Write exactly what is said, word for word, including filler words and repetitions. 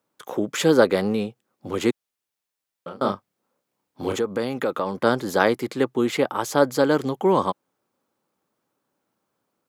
खुबश्या जाग्यांनी म्हजे ना. म्हज्या बँक अकावंटांत जाय तितले पयशे आसात जाल्यार नकळो हांव